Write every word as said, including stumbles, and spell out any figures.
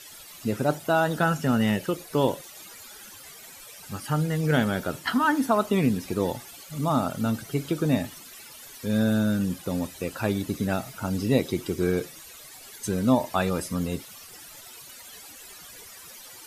で、フラッターに関してはね、ちょっと、まあ、さんねんぐらい前からたまに触ってみるんですけど、まあなんか結局ね、うーんと思って懐疑的な感じで結局普通の iOS のネイ